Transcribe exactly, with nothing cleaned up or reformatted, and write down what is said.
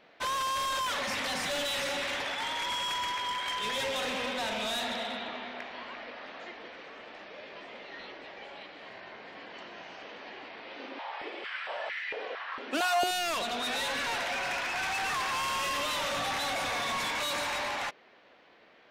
Felicitaciones. Y vengo disfrutando, ¿eh? ¡Bravo! Bueno, muy bien.